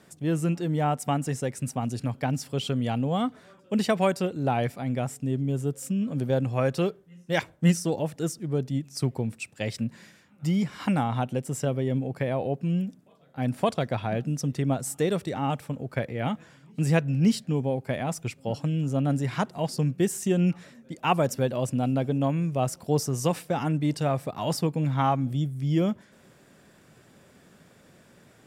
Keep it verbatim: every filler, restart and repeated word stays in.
Wir sind im Jahr zwanzig sechsundzwanzig, noch ganz frisch im Januar. Und ich habe heute live einen Gast neben mir sitzen. Und wir werden heute, ja, wie es so oft ist, über die Zukunft sprechen. Die Hanna hat letztes Jahr bei ihrem O K R Open einen Vortrag gehalten zum Thema State of the Art von O K R. Und sie hat nicht nur über O K Rs gesprochen, sondern sie hat auch so ein bisschen die Arbeitswelt auseinandergenommen, was große Softwareanbieter für Auswirkungen haben, wie wir